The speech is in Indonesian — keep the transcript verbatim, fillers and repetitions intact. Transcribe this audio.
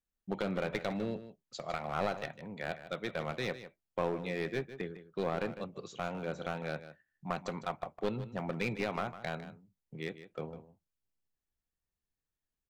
bukan berarti kamu seorang lalat ya, enggak, tapi dampaknya ya baunya itu dikeluarin untuk serangga-serangga macam apapun, yang penting dia makan gitu.